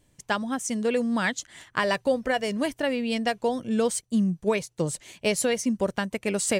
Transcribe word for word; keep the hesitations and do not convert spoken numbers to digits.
estamos haciéndole un match a la compra de nuestra vivienda con los impuestos. Eso es importante que lo sepan.